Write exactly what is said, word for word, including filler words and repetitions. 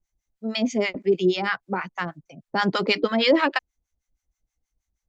Me serviría bastante, tanto que tú me ayudes acá